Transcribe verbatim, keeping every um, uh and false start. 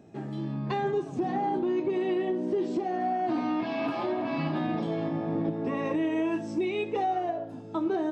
And the sand begins to shine. Did it sneak up on the